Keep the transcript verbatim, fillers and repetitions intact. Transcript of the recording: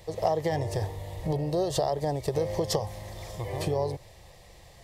Organika. Bunda o'sha organikada po'choq, piyoz